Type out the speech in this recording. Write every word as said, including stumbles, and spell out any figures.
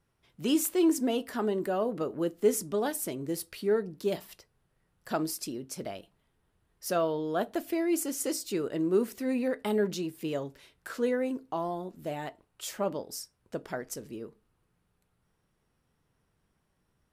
These things may come and go, but with this blessing, this pure gift comes to you today. So let the fairies assist you and move through your energy field, clearing all that troubles the parts of you.